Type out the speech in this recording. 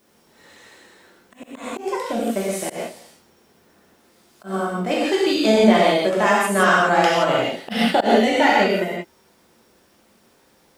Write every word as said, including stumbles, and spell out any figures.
I think I can fix it. Um, they could be indented, but that's not what I wanted. I think I can fix it.